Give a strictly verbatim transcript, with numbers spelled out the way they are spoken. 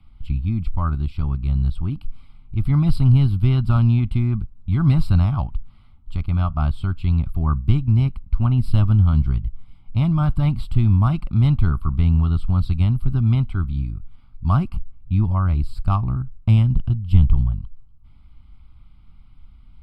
It's a huge part of the show again this week. If you're missing his vids on YouTube, you're missing out. Check him out by searching for Big Nick twenty-seven hundred. And my thanks to Mike Minter for being with us once again for the Minterview. Mike, you are a scholar and a gentleman.